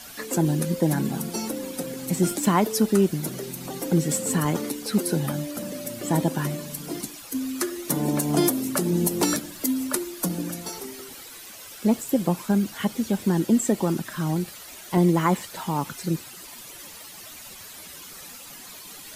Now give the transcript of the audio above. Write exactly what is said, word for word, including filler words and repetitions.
sondern miteinander. Es ist Zeit zu reden und es ist Zeit zuzuhören. Sei dabei. Letzte Woche hatte ich auf meinem Instagram-Account einen Live-Talk zu dem